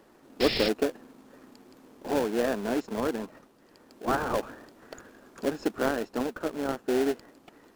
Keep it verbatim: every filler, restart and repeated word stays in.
Looks like it. Oh yeah, nice northern. Wow. What a surprise. Don't cut me off, baby.